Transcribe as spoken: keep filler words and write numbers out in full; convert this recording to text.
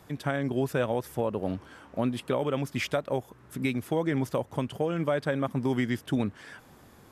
In Teilen große Herausforderung. Und ich glaube, da muss die Stadt auch gegen vorgehen, muss da auch Kontrollen weiterhin machen, so wie sie es tun.